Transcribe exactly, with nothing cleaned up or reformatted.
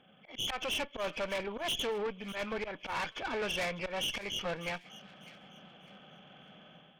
È stato sepolto nel Westwood Memorial Park a Los Angeles, California.